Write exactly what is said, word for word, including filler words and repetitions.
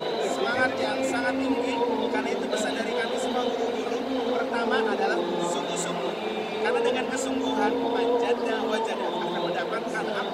Semangat yang sangat tinggi, karena itu pesan dari kami semua guru-guru. Pertama adalah sungguh-sungguh, karena dengan kesungguhan, manjada wajada akan mendapatkan apa